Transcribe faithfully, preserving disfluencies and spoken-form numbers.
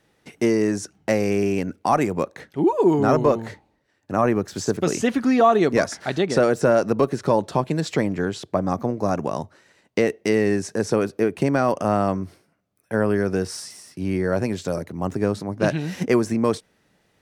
is a, an audiobook. Ooh. Not a book. An audiobook specifically. Specifically audiobook. Yes. I dig it. So it's a, the book is called Talking to Strangers by Malcolm Gladwell. It is, so it, it came out um, earlier this year. I think it's just like a month ago, something like that. Mm-hmm. It was the most